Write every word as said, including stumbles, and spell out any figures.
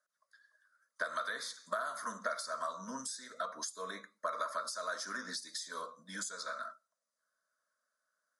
Tanmateix, va enfrontar-se amb el nunci apostòlic per defensar la jurisdicció diocesana.